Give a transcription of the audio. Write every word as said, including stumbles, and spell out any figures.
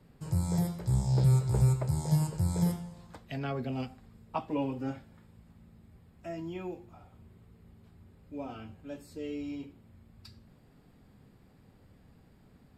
And now we're gonna upload a new one. Let's say